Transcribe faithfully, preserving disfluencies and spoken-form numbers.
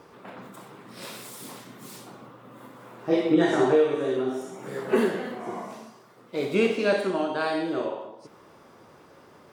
はい、皆さんおはようございます。じゅういちがつもだいにの